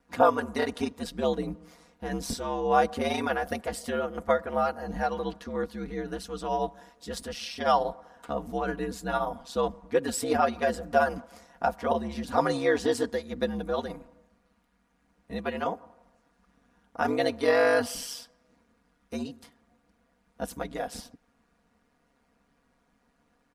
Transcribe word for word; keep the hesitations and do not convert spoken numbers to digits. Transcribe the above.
come and dedicate this building. And so I came, and I think I stood out in the parking lot and had a little tour through here. This was all just a shell of what it is now. So good to see how you guys have done after all these years. How many years is it that you've been in the building? Anybody know? I'm going to guess eight. That's my guess.